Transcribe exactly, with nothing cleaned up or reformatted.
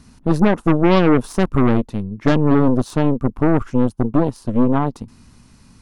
Is not the woe of separating generally in the same proportion as the bliss of uniting?